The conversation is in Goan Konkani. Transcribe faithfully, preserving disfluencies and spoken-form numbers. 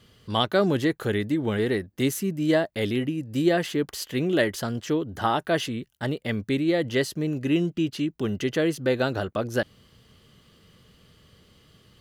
म्हाका म्हजे खरेदी वळेरेंत देसीदिया एल.ई.डी. दिया शेप्ड स्ट्रिंग लायट्सांच्यो धा काशी आनी एम्पिरिया जॅस्मिन ग्रीन टीचीं पंचेचाळीस बॅगां घालपाक जाय.